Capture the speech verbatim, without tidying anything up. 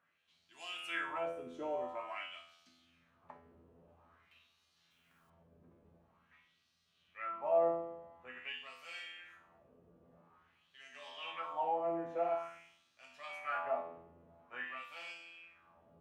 You want to see your wrist and shoulders, I wind up. Grab the bar, take a deep breath in. You're going to go a little bit lower on your chest and press back up. Big breath in.